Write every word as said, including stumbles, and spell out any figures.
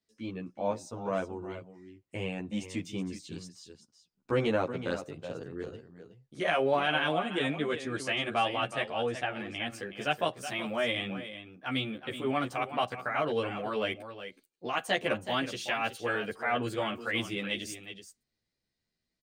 been an awesome rivalry, and these two teams just bringing out the best in each other, really. Yeah, well, and I want to get into what you were saying about La Tech always having an answer, because I felt the same way. And I mean, if we want to talk about the crowd a little more, like La Tech had a bunch of shots where the crowd was going crazy, and they just